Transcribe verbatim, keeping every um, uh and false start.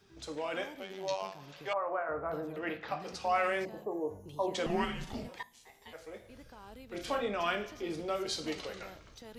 to ride it, but you are you are aware of having to really cut the tyre in to sort of hold your carefully. But twenty-nine is noticeably quicker.